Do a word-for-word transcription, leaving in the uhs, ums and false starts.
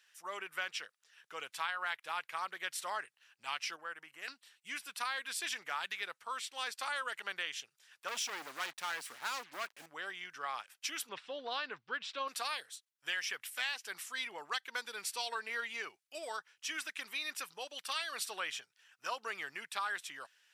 road adventure. Go to Tire Rack dot com to get started. Not sure where to begin? Use the Tire Decision Guide to get a personalized tire recommendation. They'll show you the right tires for how, what, and where you drive. Choose from the full line of Bridgestone tires. They're shipped fast and free to a recommended installer near you. Or choose the convenience of mobile tire installation. They'll bring your new tires to your